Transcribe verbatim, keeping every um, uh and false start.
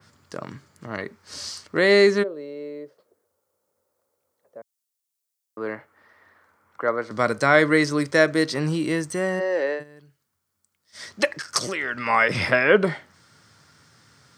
Dumb. Alright. Razor Leaf. Graveler's about to die. Razor Leaf that bitch, and he is dead. That cleared my head.